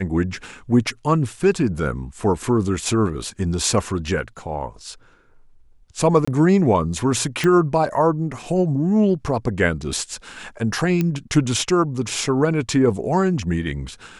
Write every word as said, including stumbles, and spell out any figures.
language which unfitted them for further service in the suffragette cause. Some of the green ones were secured by ardent Home Rule propagandists and trained to disturb the serenity of Orange meetings